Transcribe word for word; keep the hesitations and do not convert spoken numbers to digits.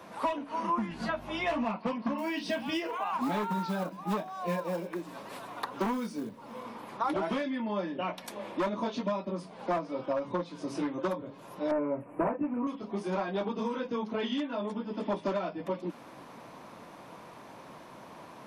Конкуруюча фірма, конкуруюча фірма. Мейдинджер, ні, е, е, друзі, любимі мої, так. Я не хочу багато розказувати, але хочеться все рівно. Добре, е, давайте в гру таку зіграємо. Я буду говорити Україна, а ви будете повторяти, і потім...